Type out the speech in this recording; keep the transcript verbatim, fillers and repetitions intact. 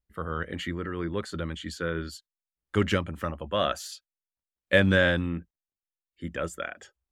for her. And she literally looks at him and she says, go jump in front of a bus. And then he does that.